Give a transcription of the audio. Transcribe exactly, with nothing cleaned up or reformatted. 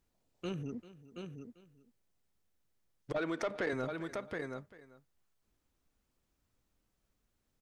Uhum, uhum. Vale muito a pena, vale muito a pena.